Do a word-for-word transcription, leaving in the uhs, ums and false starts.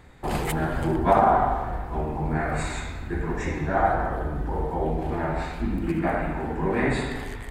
turbar a un comerç de proximitat, a un comerç implicat i compromès,